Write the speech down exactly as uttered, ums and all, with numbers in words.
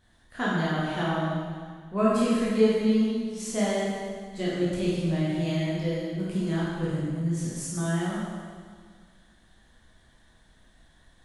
"Come now, Helen, won't you forgive me?" he said, gently taking my hand and looking up with an innocent smile.